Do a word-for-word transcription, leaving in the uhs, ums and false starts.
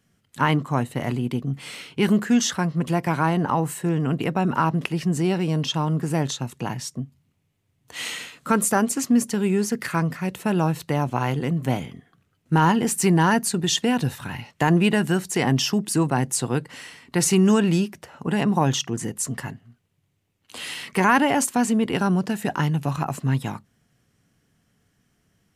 Einkäufe erledigen, ihren Kühlschrank mit Leckereien auffüllen und ihr beim abendlichen Serienschauen Gesellschaft leisten. Constanzes mysteriöse Krankheit verläuft derweil in Wellen. Mal ist sie nahezu beschwerdefrei, dann wieder wirft sie einen Schub so weit zurück, dass sie nur liegt oder im Rollstuhl sitzen kann. Gerade erst war sie mit ihrer Mutter für eine Woche auf Mallorca.